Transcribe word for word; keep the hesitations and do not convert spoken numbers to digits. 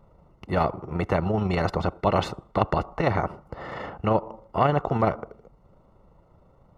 ja miten mun mielestä on se paras tapa tehdä. No aina kun mä